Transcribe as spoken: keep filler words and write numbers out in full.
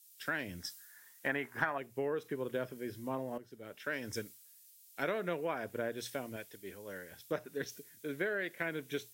trains. And he kind of like bores people to death with these monologues about trains. And I don't know why, but I just found that to be hilarious. But there's a very kind of just